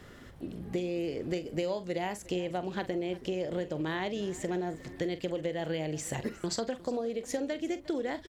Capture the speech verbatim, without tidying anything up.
de, de, de obras que vamos a tener que retomar y se van a tener que volver a realizar. Nosotros como Dirección de Arquitectura